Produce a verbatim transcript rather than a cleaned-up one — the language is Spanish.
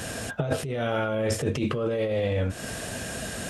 hacia este tipo de,